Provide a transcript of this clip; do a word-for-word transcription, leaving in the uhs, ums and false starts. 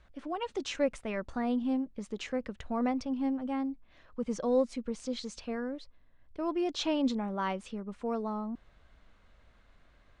If one of the tricks they are playing him is the trick of tormenting him again with his old superstitious terrors, there will be a change in our lives here before long.